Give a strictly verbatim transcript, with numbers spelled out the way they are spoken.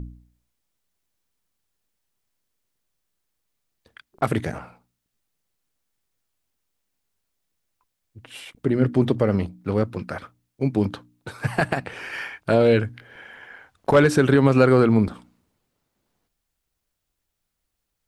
África. Primer punto para mí, lo voy a apuntar. Un punto. A ver, ¿cuál es el río más largo del mundo?